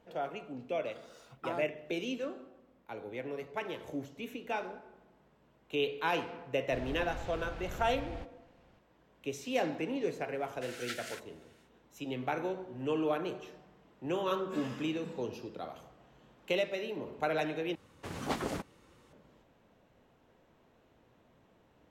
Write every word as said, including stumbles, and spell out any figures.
estos agricultores y ah. haber pedido al gobierno de España, justificado, que hay determinadas zonas de Jaén que sí han tenido esa rebaja del treinta por ciento. Sin embargo, no lo han hecho, no han cumplido con su trabajo. ¿Qué le pedimos para el año que viene?